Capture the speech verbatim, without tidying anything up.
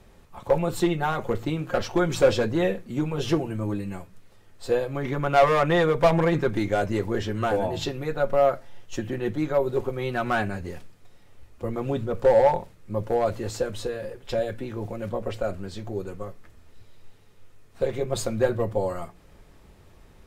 Ako më të si na, kur thim, ka shkojmë që tash atje, ju më zgjuni me ulinau. Se më i kemë në avra neve pa më rritë të pika atje, ku ishim majna, njëqind metra pra që ty në pika u duke me ina majna atje. Për me mujtë me po, me po atje sepse qaj e pika u kone pa për shtatë me si kodër, pa. Dhe ke më së mdel për para.